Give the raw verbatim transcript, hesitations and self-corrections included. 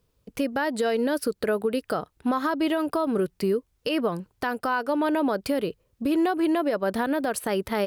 ଥିବା ଜୈନ ସୂତ୍ରଗୁଡ଼ିକ ମହାବୀରଙ୍କ ମୃତ୍ୟୁ ଏବଂ ତାଙ୍କ ଆଗମନ ମଧ୍ୟରେ ଭିନ୍ନ ଭିନ୍ନ ବ୍ୟବଧାନ ଦର୍ଶାଇଥାଏ ।